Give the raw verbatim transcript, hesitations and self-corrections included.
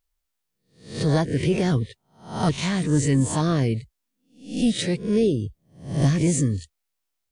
to let the pig out. A cat was inside. He tricked me. That isn't